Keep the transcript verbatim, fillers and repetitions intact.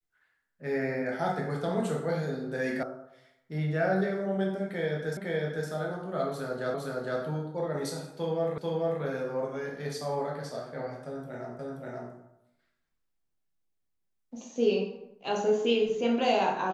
eh, ajá, te cuesta mucho, pues, el dedicar. Y ya llega un momento en que te, que te sale natural, o sea, ya, o sea, ya tú organizas todo, al- todo alrededor de esa hora que sabes que vas a estar entrenando, entrenando. Sí, o sea, sí, siempre